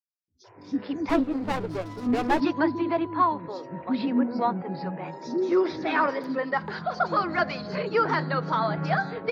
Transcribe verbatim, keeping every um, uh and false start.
You keep tight inside of them. Your magic must be very powerful, or she wouldn't want them so badly. You stay out of this, Glinda. Oh, rubbish. You have no power here.